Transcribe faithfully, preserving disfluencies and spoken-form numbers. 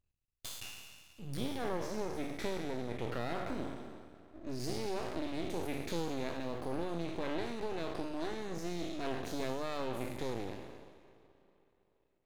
Jina la ziwa Victoria limetoka wapi? Ziwa linaitwa Victoria na wakoloni kwa lengo la kumwenzi malkia wao Victoria.